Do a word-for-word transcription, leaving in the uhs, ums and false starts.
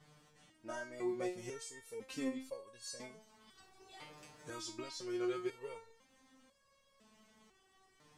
Nah, I mean, we making history, finna kill these folk with this scene. That was a blessing, man. You know that big bro.